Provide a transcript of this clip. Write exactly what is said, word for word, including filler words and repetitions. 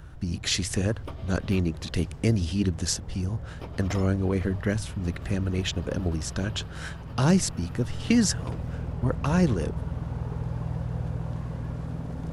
"Speak," she said, not deigning to take any heed of this appeal, and drawing away her dress from the contamination of Emily's touch. "I speak of his home, where I live."